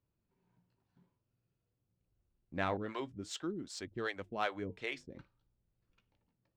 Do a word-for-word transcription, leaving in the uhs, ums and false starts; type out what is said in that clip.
Now remove the screws securing the flywheel casing.